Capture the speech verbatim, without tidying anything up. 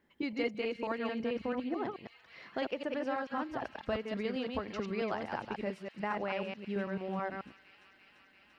You did day forty on day forty-one. Like, it's a bizarre concept, but it's really important to realize that, because that way you are more